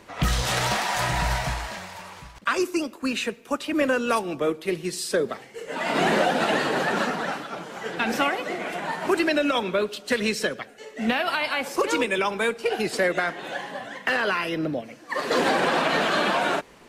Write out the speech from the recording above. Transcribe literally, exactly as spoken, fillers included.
I think we should put him in a longboat till he's sober. I'm sorry? Put him in a longboat till he's sober. No, I, I still... Put him in a longboat till he's sober. Early in the morning.